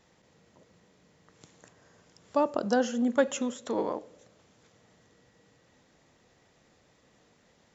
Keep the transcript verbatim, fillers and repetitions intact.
папа даже не почуствовал